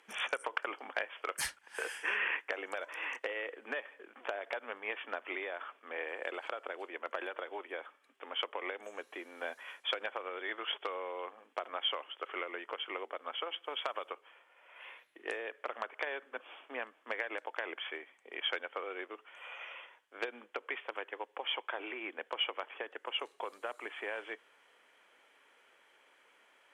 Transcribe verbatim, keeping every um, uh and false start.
Σε αποκαλώ μαέστρο. Καλημέρα. Ε, ναι, θα κάνουμε μια συναυλία με ελαφρά τραγούδια, με παλιά τραγούδια του Μεσοπολέμου με την Σόνια Θοδωρίδου στο Παρνασσό, στο Φιλολογικό Σύλλογο Παρνασσό, στο Σάββατο. Ε, πραγματικά μια μεγάλη αποκάλυψη η Σόνια Θοδωρίδου. Δεν το πίστευα κι εγώ πόσο καλή είναι, πόσο βαθιά και πόσο κοντά πλησιάζει